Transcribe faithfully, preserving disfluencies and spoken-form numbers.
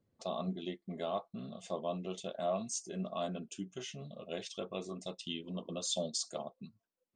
angelegten Garten verwandelte Ernst in einen typischen, recht repräsentativen Renaissance-Garten.